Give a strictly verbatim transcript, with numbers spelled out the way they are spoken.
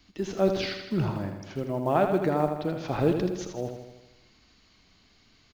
ist als Schulheim für Normalbegabte, Verhaltensauffällige